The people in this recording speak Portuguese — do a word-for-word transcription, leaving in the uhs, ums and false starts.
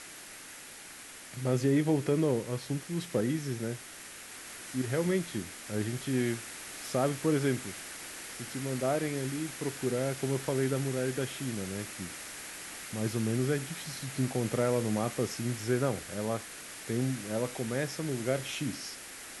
Mas e aí, voltando ao assunto dos países, né? E realmente, a gente sabe, por exemplo, se te mandarem ali procurar, como eu falei da muralha da China, né? Que mais ou menos é difícil de encontrar ela no mapa assim e dizer, não, ela tem, ela começa no lugar X.